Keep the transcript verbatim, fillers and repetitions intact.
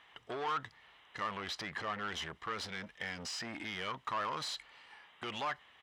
org. Carlos T. Carter is your president and C E O. Carlos, good luck